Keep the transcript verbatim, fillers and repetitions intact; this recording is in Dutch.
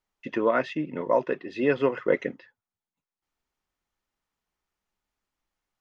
situatie nog altijd zeer zorgwekkend.